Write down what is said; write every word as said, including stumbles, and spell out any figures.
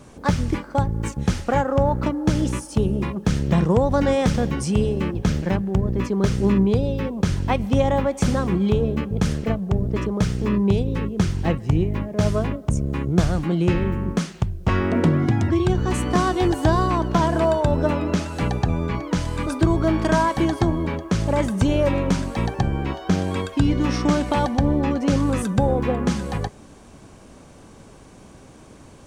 Отдыхать пророком Моисеем дарован этот день. Работать мы умеем, а веровать нам лень. Работать мы умеем, а веровать нам лень. Грех оставим за порогом, с другом трапезу разделим и душой побудем с Богом.